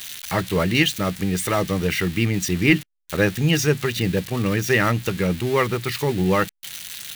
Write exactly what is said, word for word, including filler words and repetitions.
Aktualisht, në administratën dhe shërbimin civil, rreth njëzet përqind e punonjësve janë të graduar dhe të shkolluar